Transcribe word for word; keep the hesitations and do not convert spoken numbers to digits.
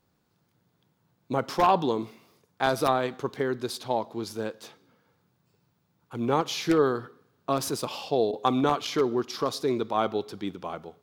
My problem as I prepared this talk was that I'm not sure us as a whole, I'm not sure we're trusting the Bible to be the Bible.